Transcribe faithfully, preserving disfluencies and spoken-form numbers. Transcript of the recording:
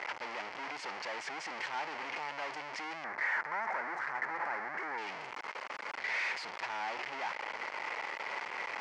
ไปยังผู้ที่สนใจซื้อสินค้าหรือบริการเราจริงๆมากกว่าลูกค้าทั่วไปนั่นเองสุดท้ายถ้าอยาก